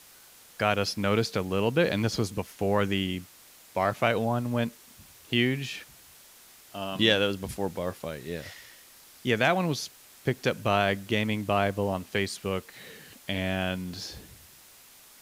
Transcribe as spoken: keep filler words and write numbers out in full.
got us noticed a little bit, and this was before the bar fight one went huge. Um, yeah, that was before bar fight. Yeah, yeah, that one was picked up by Gaming Bible on Facebook, and